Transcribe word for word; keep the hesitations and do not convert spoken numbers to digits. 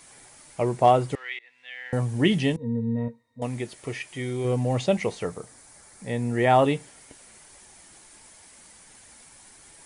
a repository in their region, and then that one gets pushed to a more central server. In reality,